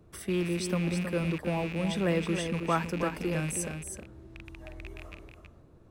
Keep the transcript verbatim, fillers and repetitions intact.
O filho estão brincando com alguns legos no quarto da criança.